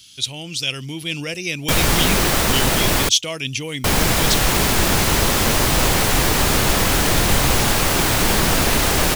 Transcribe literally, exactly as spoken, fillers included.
Homes that are move-in ready and waiting for you, where you can start enjoying the benefits.